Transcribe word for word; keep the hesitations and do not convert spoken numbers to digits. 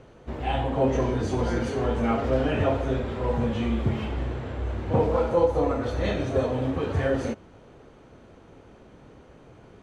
Agricultural resources, for example, and it helps the growth in G D P. But what folks don't understand is that when you put tariffs in